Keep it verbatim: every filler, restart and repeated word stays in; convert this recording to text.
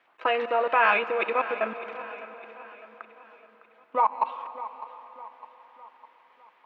Playing's all about, you do what you want with them. Raw.